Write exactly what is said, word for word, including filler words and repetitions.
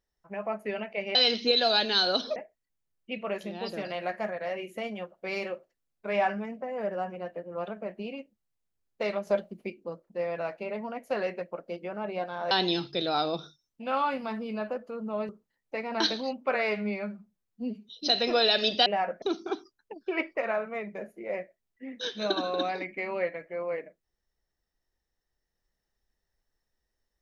me apasiona, que es el cielo ganado. Y por eso claro. incursioné la carrera de diseño, pero realmente, de verdad, mira, te lo voy a repetir y te lo certifico, de verdad que eres un excelente, porque yo no haría nada de años que lo hago. No, imagínate tú, no, te ganaste un premio. Ya tengo la mitad. El arte. Literalmente, así es. No, vale, qué bueno, qué bueno.